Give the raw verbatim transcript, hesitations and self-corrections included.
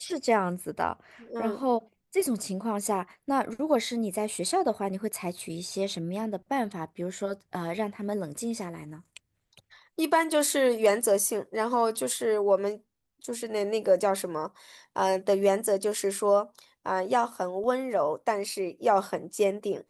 是这样子的。然嗯。后这种情况下，那如果是你在学校的话，你会采取一些什么样的办法？比如说，呃，让他们冷静下来呢？一般就是原则性，然后就是我们就是那那个叫什么，呃的原则就是说，啊、要很温柔，但是要很坚定，